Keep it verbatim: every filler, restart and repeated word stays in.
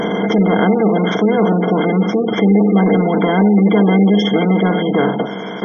In der anderen früheren Provinzen findet man im modernen Niederländisch weniger wieder.